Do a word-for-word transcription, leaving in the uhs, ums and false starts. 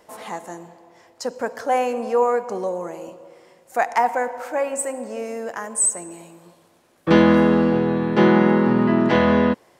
of heaven to proclaim your glory, forever praising you and singing.